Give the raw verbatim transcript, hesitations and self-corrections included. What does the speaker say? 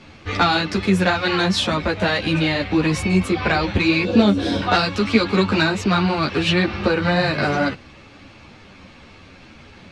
Uh, tukaj zraven nas šopata in je v resnici prav prijetno. Uh, tukaj okrog nas imamo že prve uh,